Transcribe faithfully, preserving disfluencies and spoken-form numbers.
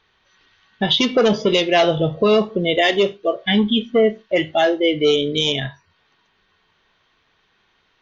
Allí fueron celebrados los juegos funerarios por Anquises, el padre de Eneas.